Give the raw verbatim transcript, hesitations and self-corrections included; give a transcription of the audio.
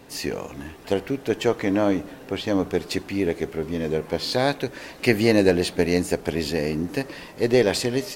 Tra tutto ciò che noi possiamo percepire che proviene dal passato, che viene dall'esperienza presente ed è la selezione